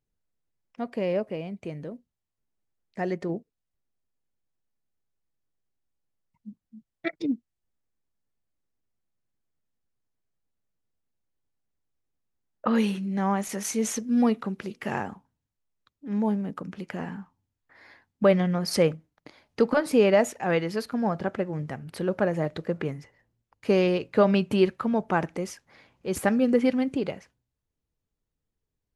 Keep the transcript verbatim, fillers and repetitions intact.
Ok, ok, entiendo. Dale tú. Uy, no, eso sí es muy complicado. Muy, muy complicado. Bueno, no sé. ¿Tú consideras, a ver, eso es como otra pregunta, solo para saber tú qué piensas, que, que omitir como partes es también decir mentiras?